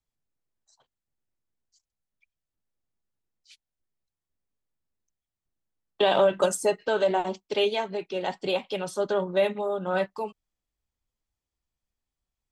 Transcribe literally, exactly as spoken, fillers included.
O el concepto de las estrellas, de que las estrellas que nosotros vemos no es como